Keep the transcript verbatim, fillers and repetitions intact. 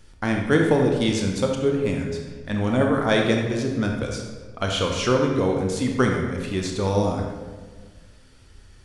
I am grateful that he is in such good hands, and whenever I again visit Memphis, I shall surely go and see Brigham if he is still alive.